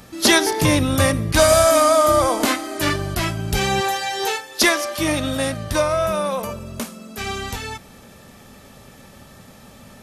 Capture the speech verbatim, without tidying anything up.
Just can't let go. Just can't let go.